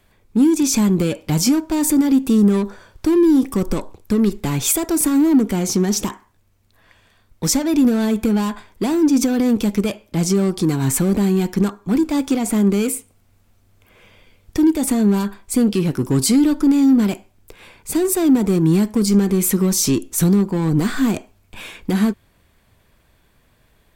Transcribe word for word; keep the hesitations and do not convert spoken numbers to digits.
ミュージシャンでラジオパーソナリティのトミーこと富田久人さんをお迎えしました。おしゃべりの相手はラウンジ常連客でラジオ沖縄相談役の森田明さんです。富田さんはせんきゅうひゃくごじゅうろくねん生まれ、さんさいまで宮古島で過ごし、その後那覇へ。那覇